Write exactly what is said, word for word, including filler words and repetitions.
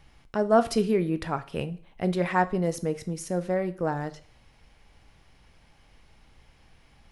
I love to hear you talking, and your happiness makes me so very glad.